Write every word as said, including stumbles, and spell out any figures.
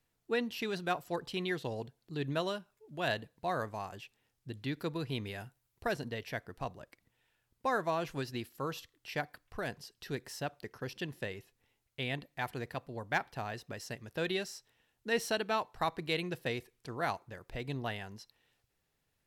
When she was about fourteen years old, Ludmila wed Baravaj, the Duke of Bohemia, present-day Czech Republic. Baravaj was the first Czech prince to accept the Christian faith, and after the couple were baptized by Saint Methodius, they set about propagating the faith throughout their pagan lands.